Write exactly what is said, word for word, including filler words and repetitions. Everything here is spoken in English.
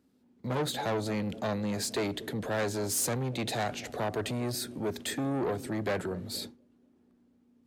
Most housing on the estate comprises semi-detached properties with two or three bedrooms.